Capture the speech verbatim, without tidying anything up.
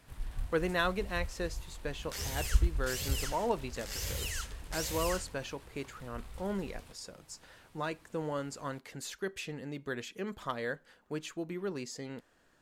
where they now get access to special ad-free versions of all of these episodes, as well as special Patreon-only episodes, like the ones on conscription in the British Empire, which we'll be releasing